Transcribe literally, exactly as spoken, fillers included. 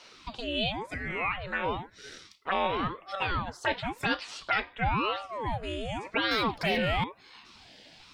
Such and such spectral movies, right there.